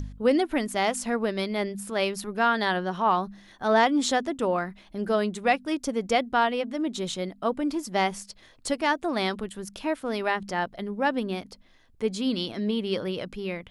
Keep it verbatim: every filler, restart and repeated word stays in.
When the princess, her women, and slaves were gone out of the hall, Aladdin shut the door, and going directly to the dead body of the magician, opened his vest, took out the lamp which was carefully wrapped up, and rubbing it, the genie immediately appeared.